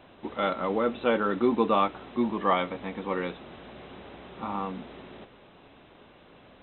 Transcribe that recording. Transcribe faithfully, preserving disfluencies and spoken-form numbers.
a, a website or a Google Doc, Google Drive, I think is what it is. Um,